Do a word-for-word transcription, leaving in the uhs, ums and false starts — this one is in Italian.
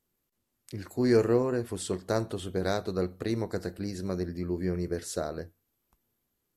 Il cui orrore fu soltanto superato dal primo cataclisma del diluvio universale.